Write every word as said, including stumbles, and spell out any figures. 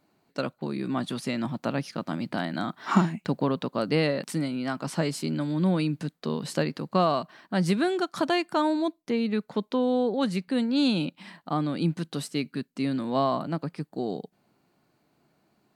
たらこういうまあ女性の働き方みたいなところとかで常になんか最新のものをインプットしたりとか、自分が課題感を持っていることを軸にあのインプットしていくっていうのはなんか結構